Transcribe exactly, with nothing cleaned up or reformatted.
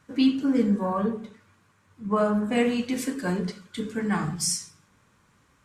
The people involved were very difficult to pronounce.